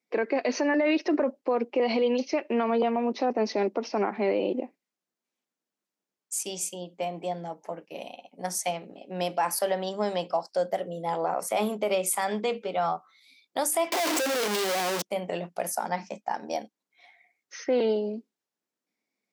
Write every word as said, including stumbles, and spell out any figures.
Creo que eso no lo he visto, pero porque desde el inicio no me llama mucho la atención el personaje de ella. Sí, sí, te entiendo, porque, no sé, me, me pasó lo mismo y me costó terminarla. O sea, es interesante, pero, no sé, es cuestión de vida entre los personajes también. Sí.